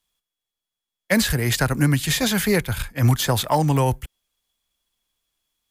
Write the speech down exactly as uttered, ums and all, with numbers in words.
Enschede staat op nummertje zesenveertig en moet zelfs Almelo